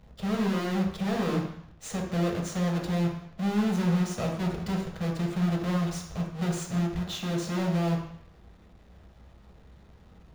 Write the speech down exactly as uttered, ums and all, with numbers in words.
"Carry on, carry," said the little servitor, releasing himself with difficulty from the grasp of this impetuous lover.